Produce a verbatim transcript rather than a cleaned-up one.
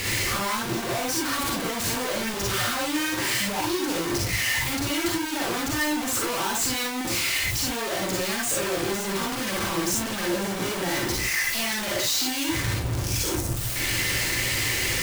Uh, you also have to go through an entire reboot. And Dana told me that one time this girl asked him to a dance, or it was an homecoming or home, something like it was a big event. And she